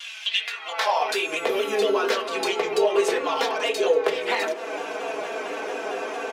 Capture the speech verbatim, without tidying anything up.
Oh, baby girl, you know I love you and you always in my heart. Hey, yo, have